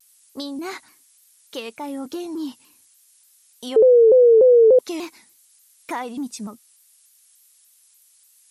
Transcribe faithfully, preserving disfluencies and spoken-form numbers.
みんな警戒を厳によけ帰り道も